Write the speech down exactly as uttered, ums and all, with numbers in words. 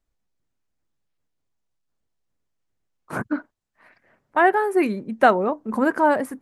빨간색이 있다고요? 검색했을